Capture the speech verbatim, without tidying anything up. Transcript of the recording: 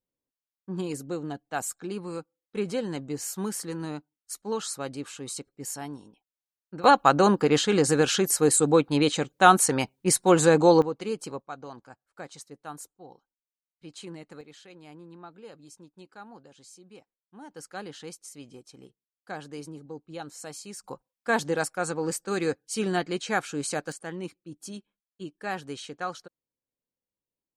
неизбывно тоскливую, предельно бессмысленную, сплошь сводившуюся к писанине. Два подонка решили завершить свой субботний вечер танцами, используя голову третьего подонка в качестве танцпола. Причины этого решения они не могли объяснить никому, даже себе. Мы отыскали шесть свидетелей. Каждый из них был пьян в сосиску, каждый рассказывал историю, сильно отличавшуюся от остальных пяти, и каждый считал, что